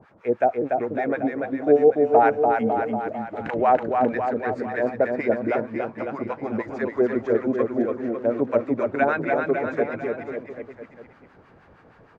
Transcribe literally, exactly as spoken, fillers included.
Eta el problema de compartir wag nesse presidente da curva convencer quello che è tanto partito grande, tanto